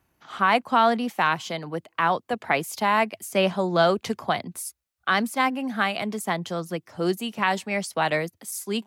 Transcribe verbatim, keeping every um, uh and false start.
High quality fashion without the price tag. Say hello to Quince. I'm snagging high-end essentials like cozy cashmere sweaters, sleek